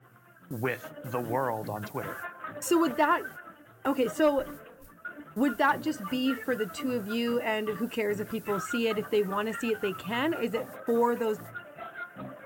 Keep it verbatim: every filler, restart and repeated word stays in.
with the world on Twitter. So would that, okay, so would that just be for the two of you, and who cares if people see it? If they want to see it, they can? Is it for those